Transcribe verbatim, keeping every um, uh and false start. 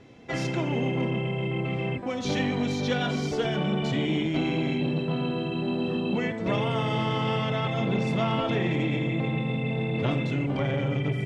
School when she was just seventeen, we'd ride out of this valley down to where the